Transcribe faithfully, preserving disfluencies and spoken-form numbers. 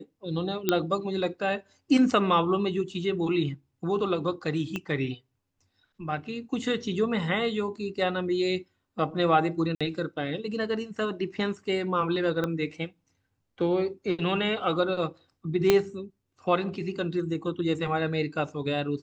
उन्होंने लगभग मुझे लगता है इन सब मामलों में जो चीज़ें बोली हैं वो तो लगभग करी ही करी हैं। बाकी कुछ चीज़ों में है जो कि क्या नाम है ये अपने वादे पूरे नहीं कर पाए, लेकिन अगर इन सब डिफेंस के मामले में अगर हम देखें तो इन्होंने अगर विदेश फॉरेन किसी कंट्रीज देखो तो जैसे हमारे अमेरिका हो गया, रूस